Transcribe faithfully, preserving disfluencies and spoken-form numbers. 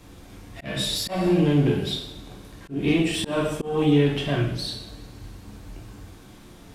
has seven members, who each serve four-year terms.